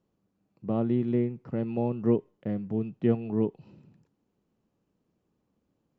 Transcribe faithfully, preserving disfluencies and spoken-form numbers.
Bali Lane Claymore Road and Boon Tiong Road